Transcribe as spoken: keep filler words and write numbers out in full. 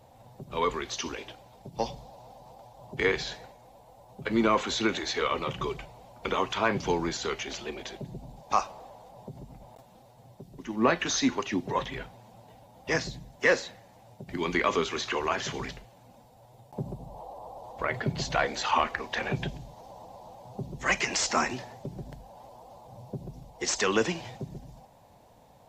However, it's too late. Oh? Yes. I mean, our facilities here are not good, and our time for research is limited. Ah. Would you like to see what you brought here? Yes, yes. You and the others risked your lives for it. Frankenstein's heart, Lieutenant. Frankenstein? It's still living?